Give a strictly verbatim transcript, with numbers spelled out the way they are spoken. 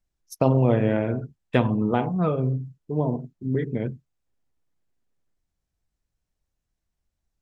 xong rồi ờ, trầm lắng hơn đúng không, không biết nữa.